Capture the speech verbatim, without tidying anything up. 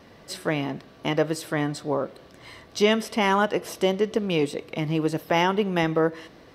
his friend and of his friend's work. Jim's talent extended to music, and he was a founding member